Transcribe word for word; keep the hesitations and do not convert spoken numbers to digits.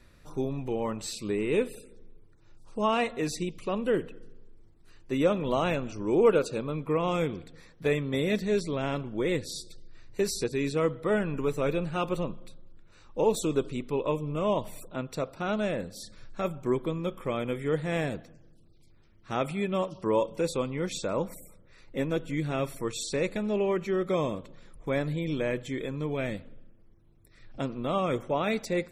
Homeborn slave, why is he plundered? The young lions roared at him and growled. They made his land waste. His cities are burned without inhabitant. Also the people of Noph and Tahpanhes have broken the crown of your head. Have you not brought this on yourself, in that you have forsaken the Lord your God when he led you in the way? And now why take